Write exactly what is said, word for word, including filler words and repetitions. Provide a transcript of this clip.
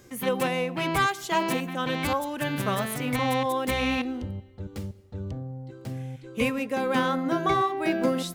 This is the way we brush our teeth on a cold and frosty morning. Here we go round the mulberry bush.